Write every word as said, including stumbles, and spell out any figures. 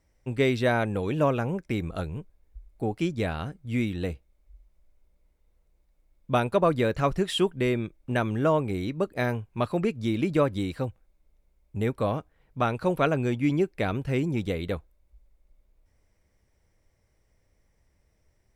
gây ra nỗi lo lắng tiềm ẩn của ký giả Duy Lê. Bạn có bao giờ thao thức suốt đêm nằm lo nghĩ bất an mà không biết vì lý do gì không? Nếu có, bạn không phải là người duy nhất cảm thấy như vậy đâu.